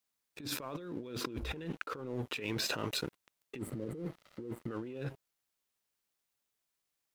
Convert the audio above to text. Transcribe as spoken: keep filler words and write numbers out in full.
His father was Lieutenant Colonel James Thompson. His mother was Maria